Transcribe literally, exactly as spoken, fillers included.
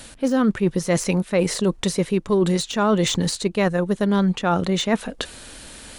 His unprepossessing face looked as if he pulled his childishness together with an unchildish effort.